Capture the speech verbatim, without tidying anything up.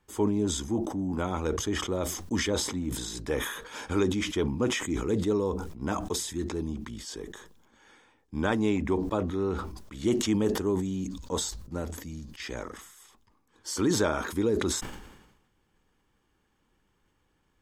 Fonie zvuků náhle přešla v úžaslý vzdech. Hlediště mlčky hledělo na osvětlený písek. Na něj dopadl pětimetrový ostnatý červ. Slizák vyletl